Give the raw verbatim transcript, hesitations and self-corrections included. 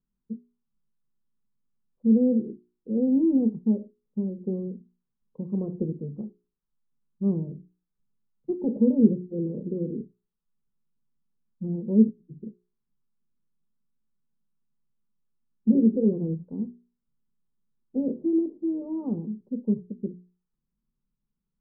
それになんかさ最近こうハマってるというか、はい。結構凝るんですよね、料理。はい、美味しいです。料理するのがですか？え、週末は結構好きです。